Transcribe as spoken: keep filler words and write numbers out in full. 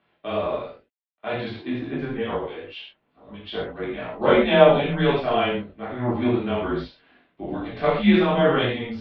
Uh, I just, it's, it's a narrow edge. Let me check right now. Right now, in real time, I'm not going to reveal the numbers, but where Kentucky is on my rankings,